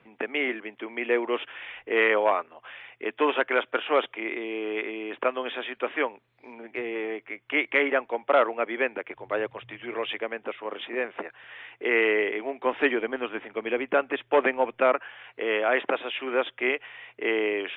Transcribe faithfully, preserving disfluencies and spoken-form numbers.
vinte mil, veintiún mil euros eh, ao ano. Eh, todas aquelas persoas que, eh, estando en esa situación, eh, que, que, que irán comprar unha vivenda que vaya a constituir, lóxicamente, a súa residencia eh, en un concello de menos de cinco mil habitantes, poden optar eh, a estas axudas que eh,